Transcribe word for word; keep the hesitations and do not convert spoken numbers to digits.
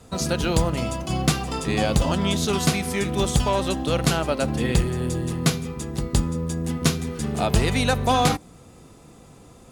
Stagioni, e ad ogni solstizio il tuo sposo tornava da te. Avevi la porta